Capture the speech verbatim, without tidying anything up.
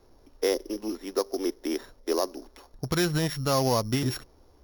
é induzido a cometer pelo adulto. O presidente da O A B